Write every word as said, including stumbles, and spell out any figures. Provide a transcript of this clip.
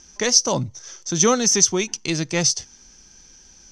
guest on. So joining us this week is a guest